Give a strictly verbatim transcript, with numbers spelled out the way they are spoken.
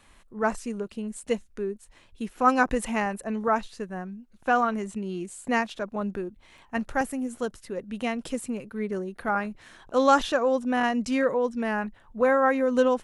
rusty-looking, stiff boots. He flung up his hands and rushed to them, fell on his knees, snatched up one boot, and pressing his lips to it, began kissing it greedily, crying, "Elisha, old man, dear old man, where are your little